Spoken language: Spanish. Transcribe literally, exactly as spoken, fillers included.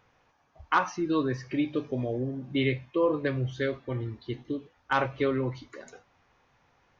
Ha sido descrito como un "director de museo con inquietud arqueológica".